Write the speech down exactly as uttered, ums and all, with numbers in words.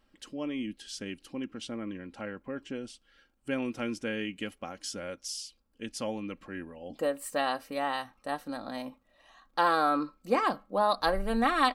twenty, you save twenty percent on your entire purchase. Valentine's Day, gift box sets, it's all in the pre-roll. Good stuff, yeah, definitely. Um, yeah, well, other than that,